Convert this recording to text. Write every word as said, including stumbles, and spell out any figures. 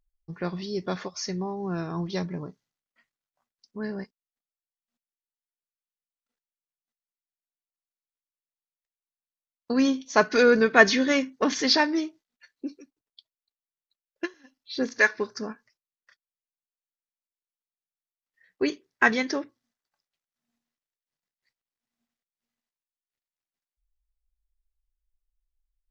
Donc leur vie est pas forcément euh, enviable, ouais. Ouais, ouais. Oui, ça peut ne pas durer, on sait jamais. J'espère pour toi. Oui, à bientôt.